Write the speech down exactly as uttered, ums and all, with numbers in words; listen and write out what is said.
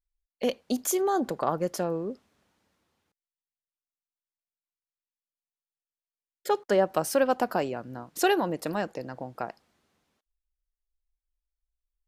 え、いちまんとかあげちゃう？ちょっとやっぱそれは高いやんな。それもめっちゃ迷ってんな、今回。